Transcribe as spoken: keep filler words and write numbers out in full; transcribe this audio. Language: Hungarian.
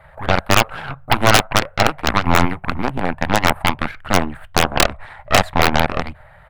kudarcot, ugyanakkor el kell, hogy mondjuk, hogy még jelent egy nagyon fontos könyv tavaly, ezt majd már Erik